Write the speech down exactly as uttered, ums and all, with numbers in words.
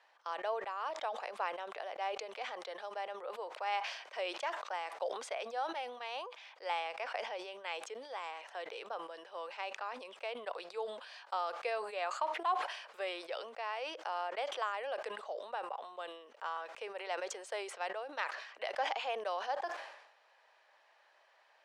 À, đâu đó trong khoảng vài năm trở lại đây, trên cái hành trình hơn ba năm rưỡi vừa qua, thì chắc là cũng sẽ nhớ mang máng là cái khoảng thời gian này chính là thời điểm mà mình thường hay có những cái nội dung uh, kêu gào khóc lóc vì những cái uh, deadline rất là kinh khủng mà bọn mình uh, khi mà đi làm agency phải đối mặt để có thể handle hết tất